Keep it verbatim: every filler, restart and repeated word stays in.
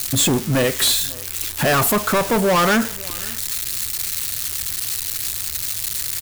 soup mix. Half a cup of water.